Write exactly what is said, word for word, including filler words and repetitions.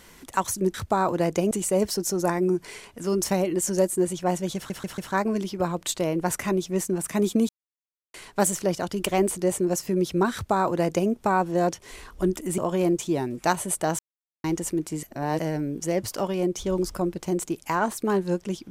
auch mit Nachbar oder denkt, sich selbst sozusagen so ins Verhältnis zu setzen, dass ich weiß, welche Fragen will ich überhaupt stellen, was kann ich wissen, was kann ich nicht. Was ist vielleicht auch die Grenze dessen, was für mich machbar oder denkbar wird und sie orientieren. Das ist das, was meint es mit dieser äh, Selbstorientierungskompetenz, die erstmal wirklich